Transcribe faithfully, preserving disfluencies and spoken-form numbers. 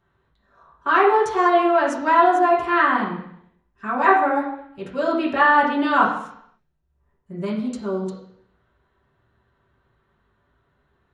I will tell you as well as I can. However, it will be bad enough. And then he told